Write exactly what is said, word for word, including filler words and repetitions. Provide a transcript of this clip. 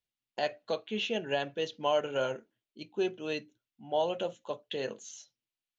A Caucasian rampage murderer equipped with Molotov cocktails.